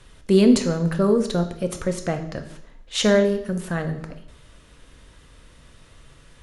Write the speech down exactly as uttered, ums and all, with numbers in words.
The interim closed up its perspective, surely and silently.